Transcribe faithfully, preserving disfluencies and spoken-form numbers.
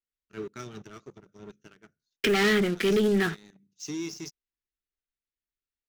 rebuscado en el trabajo para poder estar acá. Claro, qué lindo. Eh, sí, sí,